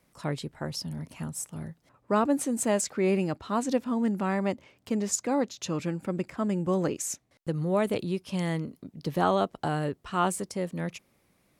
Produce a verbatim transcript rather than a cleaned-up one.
clergy person or a counselor. Robinson says creating a positive home environment can discourage children from becoming bullies. The more that you can develop a positive, nurturing